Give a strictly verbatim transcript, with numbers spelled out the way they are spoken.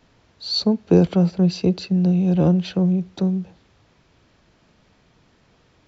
супер разрушительное ранчо в ютубе